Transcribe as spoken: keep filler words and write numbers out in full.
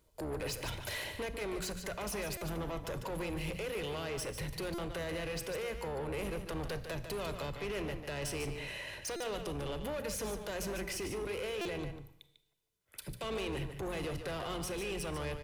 kuudesta. Näkemykset asiastahan ovat kovin erilaiset. Työnantajajärjestö E K on ehdottanut, että työaikaa pidennettäisiin sadalla tunnilla vuodessa, mutta esimerkiksi juuri eilen P A Min puheenjohtaja Ann Selin sanoi, että